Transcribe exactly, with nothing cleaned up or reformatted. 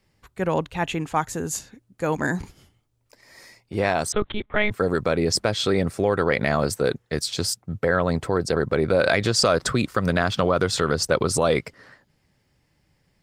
Good old catching foxes, Gomer. Yeah, so keep praying for everybody, especially in Florida right now, is that it's just barreling towards everybody. The, I just saw a tweet from the National Weather Service that was like,